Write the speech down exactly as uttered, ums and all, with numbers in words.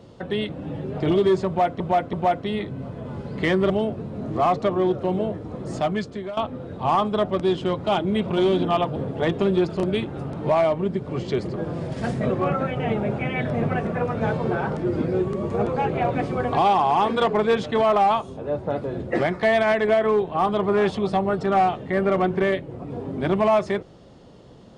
Party Telugu Desam party party party కేంద్రము రాష్ట్ర ప్రభుత్వము సమిష్టిగా ఆంధ్రప్రదేశ్ యొక్క అన్ని ప్రయోజనాలకు ప్రయత్నం చేస్తుంది, వారి అభివృద్ధి కృషి చేస్తుంది. ఆంధ్రప్రదేశ్కి వాళ్ళ వెంకయ్య నాయుడు గారు ఆంధ్రప్రదేశ్కు సంబంధించిన కేంద్ర మంత్రి, నిర్మలా సీతారామన్